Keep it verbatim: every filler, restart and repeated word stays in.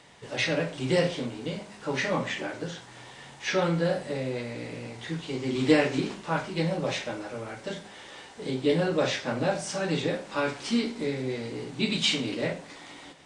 aşarak lider kimliğini kavuşamamışlardır. Şu anda e, Türkiye'de lider değil, parti genel başkanları vardır. E, genel başkanlar sadece parti e, bir biçimiyle